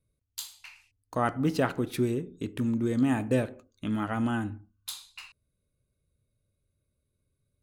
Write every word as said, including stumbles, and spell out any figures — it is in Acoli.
Kot me cako cwer i tung dwe me adek i mwaka man.